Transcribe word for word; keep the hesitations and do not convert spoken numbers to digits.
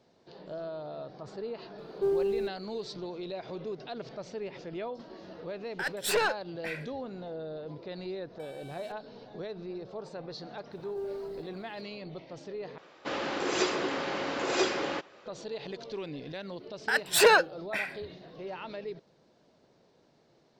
تصريح ولينا نوصلوا إلى حدود ألف تصريح في اليوم، وهذا بطبيعة الحال دون إمكانيات الهيئة، وهذه فرصة باش نأكدوا للمعنيين بالتصريح تصريح إلكتروني، لأنه التصريح الورقي هي عملية